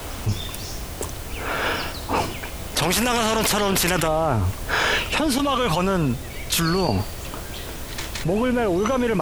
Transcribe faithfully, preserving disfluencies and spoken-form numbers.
정신 나간 사람처럼 지내다 현수막을 거는 줄로 목을 맬 올가미를